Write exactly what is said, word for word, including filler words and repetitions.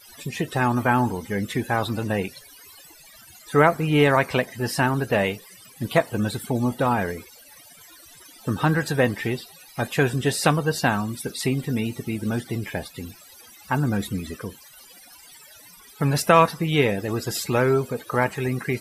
to town of Oundle during two thousand eight. Throughout the year I collected a sound a day and kept them as a form of diary. From hundreds of entries, I've chosen just some of the sounds that seem to me to be the most interesting and the most musical. From the start of the year there was a slow but gradually increasing